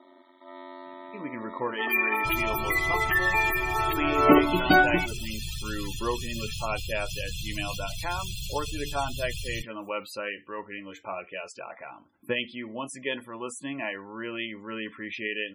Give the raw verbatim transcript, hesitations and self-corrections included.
I think we can record it anywhere you feel most comfortable. Please make contact with me through broken english podcast at gmail dot com or through the contact page on the website, broken english podcast dot com. Thank you once again for listening. I really, really appreciate it.